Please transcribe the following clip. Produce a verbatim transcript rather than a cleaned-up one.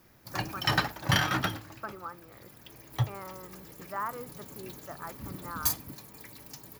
twenty, twenty-one years. And that is the piece that I cannot